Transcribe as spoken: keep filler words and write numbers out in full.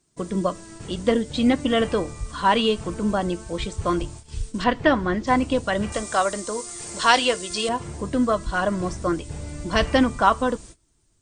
కుటుంబం. ఇద్దరు చిన్న పిల్లలతో భార్యే కుటుంబాన్ని పోషిస్తోంది. భర్త మంచానికే పరిమితం కావడంతో భార్య విజయ కుటుంబ భారం మోస్తోంది. భర్తను కాపాడు